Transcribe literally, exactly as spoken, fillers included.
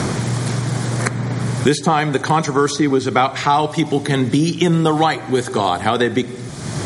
This time the controversy was about how people can be in the right with God, how they be,